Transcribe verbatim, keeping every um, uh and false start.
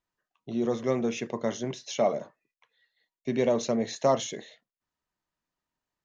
i rozglądał się po każdym strzale. Wybierał samych starszych.